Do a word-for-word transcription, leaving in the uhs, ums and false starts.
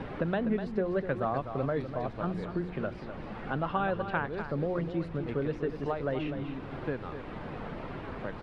The men who distill liquors are, for the most part, unscrupulous, and the higher the tax, the more inducement to illicit distillation.